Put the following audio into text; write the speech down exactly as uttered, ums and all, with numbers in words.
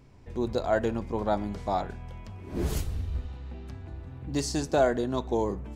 to the Arduino programming part. This is the Arduino code.